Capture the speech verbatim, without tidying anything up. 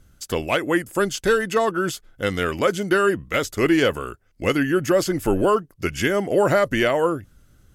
to lightweight French Terry joggers and their legendary best hoodie ever. Whether you're dressing for work, the gym, or happy hour,